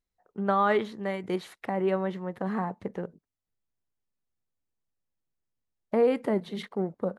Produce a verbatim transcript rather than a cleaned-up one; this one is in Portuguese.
Nós, né, identificaríamos muito rápido. Eita, desculpa.